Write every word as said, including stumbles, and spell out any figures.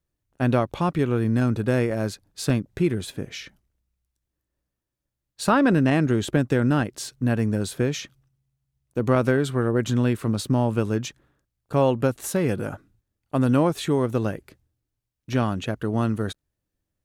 and are popularly known today as Saint Peter's fish. Simon and Andrew spent their nights netting those fish. The brothers were originally from a small village called Bethsaida, on the north shore of the lake. John chapter one verse